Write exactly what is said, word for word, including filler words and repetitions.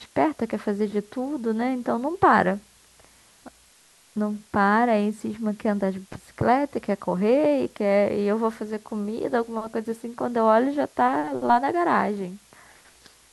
esperta, quer fazer de tudo, né? Então não para. Não para, aí cisma quer andar de bicicleta, quer correr, e quer, e eu vou fazer comida, alguma coisa assim, quando eu olho já tá lá na garagem.